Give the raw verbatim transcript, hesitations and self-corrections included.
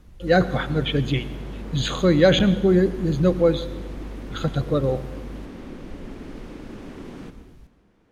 Иақәҳмыршәаӡеит. Зхы иашамкәа иазныҟәаз ихаҭақәа роуп.